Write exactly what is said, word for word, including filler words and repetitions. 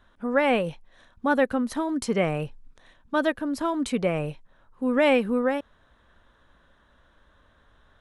Hooray! Mother comes home today. Mother comes home today. Hooray, hooray!